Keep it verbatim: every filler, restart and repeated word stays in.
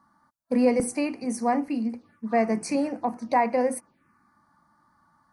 Real estate is one field where the chain of the titles